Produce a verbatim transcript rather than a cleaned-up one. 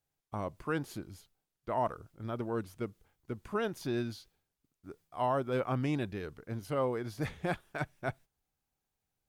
uh, prince's daughter. In other words, the the princes are the Amenadib, and so it's